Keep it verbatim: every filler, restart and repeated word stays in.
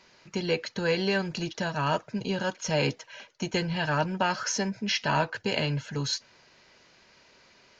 Intellektuelle und Literaten ihrer Zeit, die den Heranwachsenden stark beeinflussten.